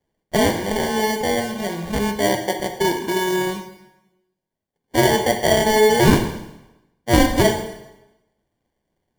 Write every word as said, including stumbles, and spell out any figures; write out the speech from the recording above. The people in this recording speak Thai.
แต่เมื่อได้เห็นท่านแกปกติดีเราจะไปรู้